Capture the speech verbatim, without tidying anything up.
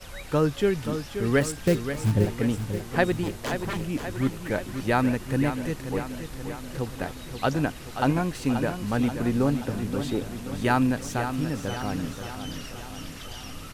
ꯀꯜꯆꯔꯒꯤ ꯔꯦꯁꯄꯦꯛ ꯍꯦꯟꯒꯠꯂꯛꯀꯅꯤ ꯍꯥꯏꯕꯗꯤ ꯍꯥꯏꯕꯗꯤ ꯔꯨꯠꯀ ꯌꯥꯝꯅ ꯀꯅꯦꯛꯇꯦꯗ ꯑꯣꯏ ꯃꯊꯧ ꯇꯥꯏ ꯑꯗꯨꯅ ꯑꯉꯥꯡꯁꯤꯡꯗ ꯃꯅꯤꯄꯨꯔꯤ ꯂꯣꯟ ꯇꯝꯕꯤꯕꯁꯦ ꯌꯥꯝꯅ ꯁꯥꯊꯤꯅ ꯗꯔꯀꯥꯔꯅꯤ꯫